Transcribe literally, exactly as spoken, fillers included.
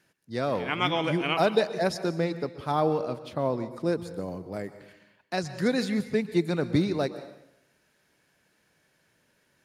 Yo, and I'm not gonna you, you underestimate the power of Charlie Clips, dog. Like, as good as you think you're gonna be, like,